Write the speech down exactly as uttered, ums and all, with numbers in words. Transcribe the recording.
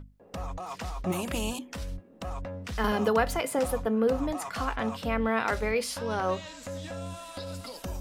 Maybe. Um, the website says that the movements caught on camera are very slow.